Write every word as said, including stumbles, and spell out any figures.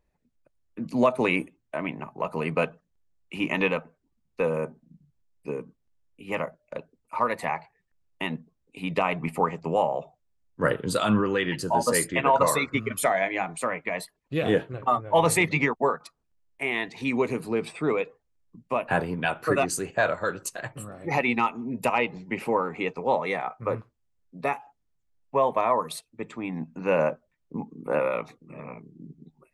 luckily, I mean, not luckily, but he ended up the the he had a, a heart attack and he died before he hit the wall. Right. It was unrelated to the, the safety and of the all car. the safety. I'm sorry. I mean, I'm sorry, guys. Yeah. yeah. No, um, no, all no, the safety no. gear worked, and he would have lived through it. But had he not previously that, had a heart attack, right. had he not died before he hit the wall, yeah. Mm-hmm. But that twelve hours between the uh, uh,